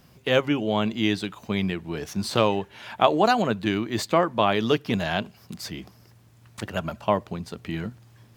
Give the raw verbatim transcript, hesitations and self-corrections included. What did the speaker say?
everyone is acquainted with. And so uh, what I want to do is start by looking at, let's see, I can have my PowerPoints up here.